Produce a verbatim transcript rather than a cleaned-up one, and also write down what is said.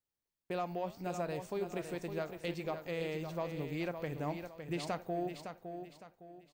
pela morte de Nazaré foi o prefeito Edgar, Edgar, é, Edivaldo Nogueira, perdão, destacou